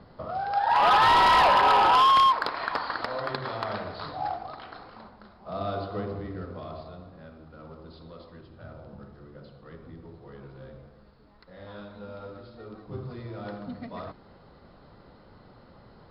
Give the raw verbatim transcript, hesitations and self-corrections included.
Uh, it's great to be here in Boston, and uh, with this illustrious panel over here, we got some great people for you today. And uh, just uh, quickly, I'm